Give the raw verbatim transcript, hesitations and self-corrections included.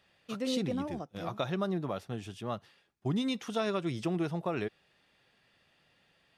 이득이긴 한 것 같아요. 아까 헬마님도 말씀해 주셨지만 본인이 투자해가지고 이 정도의 성과를 내